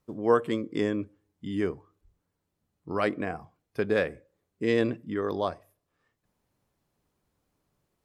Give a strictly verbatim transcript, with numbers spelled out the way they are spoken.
working in you right now, today, in your life.